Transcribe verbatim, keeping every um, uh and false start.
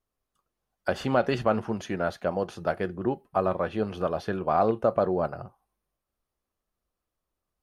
Així mateix van funcionar escamots d'aquest grup a les regions de la selva alta peruana.